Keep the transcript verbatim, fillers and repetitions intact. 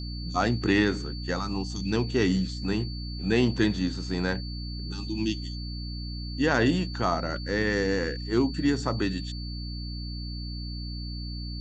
a empresa, que ela não sabe nem o que é isso, nem, nem entende isso, assim, né? Dando um migué. E aí, cara, é, eu queria saber de ti.